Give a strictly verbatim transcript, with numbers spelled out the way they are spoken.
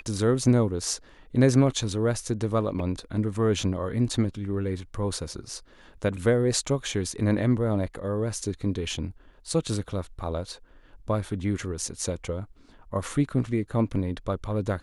deserves notice inasmuch as arrested development and reversion are intimately related processes, that various structures in an embryonic or arrested condition, such as a cleft palate, bifid uterus, et cetera, are frequently accompanied by polydactyly